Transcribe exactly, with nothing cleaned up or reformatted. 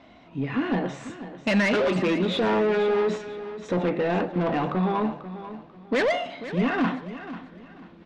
Yes. And I like baby showers, stuff like that. No alcohol. Really? Yeah.